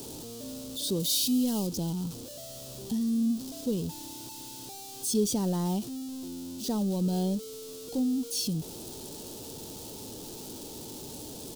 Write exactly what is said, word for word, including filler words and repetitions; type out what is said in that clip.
所需要的恩惠。接下来，让我们恭请